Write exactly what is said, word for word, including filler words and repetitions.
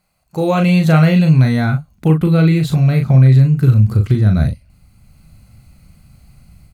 गवानि जानाय लोंनाया पुर्तगाली संनाय खावनायजों गोहोम खोख्लैजानाय।